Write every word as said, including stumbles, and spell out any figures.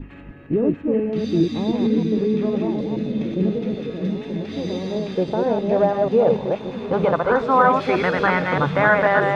You experience the all-cerebral defined around you. You'll get a personalized treatment plan from a therapist.